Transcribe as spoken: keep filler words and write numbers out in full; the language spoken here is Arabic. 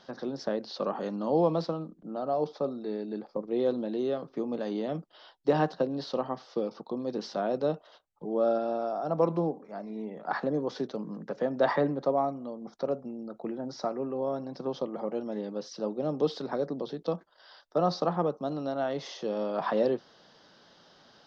هيخليني سعيد الصراحة، إن هو مثلا إن أنا أوصل ل- للحرية المالية في يوم من الأيام. دي هتخليني الصراحة في في قمة السعادة. وأنا برضو يعني أحلامي بسيطة، أنت فاهم، ده حلم طبعا المفترض إن كلنا نسعى له، اللي هو إن أنت توصل للحرية المالية. بس لو جينا نبص للحاجات البسيطة، فأنا الصراحة بتمنى إن أنا أعيش آه، حياة